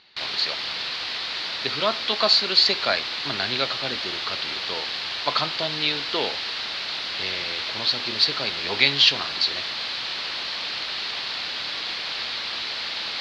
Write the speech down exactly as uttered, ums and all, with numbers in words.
なんですよ。でフラット化する世界、まあ、何が書かれているかというと、まあ、簡単に言うと、えー、この先の世界の予言書なんですよね。